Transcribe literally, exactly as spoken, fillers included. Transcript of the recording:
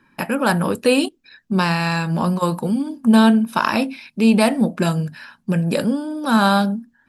Nhạc rất là nổi tiếng mà mọi người cũng nên phải đi đến một lần. Mình vẫn ờ,